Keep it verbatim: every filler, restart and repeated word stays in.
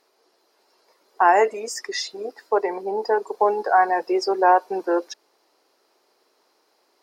All dies geschieht vor dem Hintergrund einer desolaten Wirtschaft.